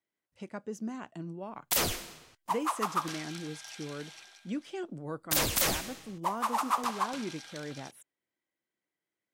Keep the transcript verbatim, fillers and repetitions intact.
pick up his mat and walk. They said to the man who was cured, "You can't work on the Sabbath. The law doesn't allow you to carry that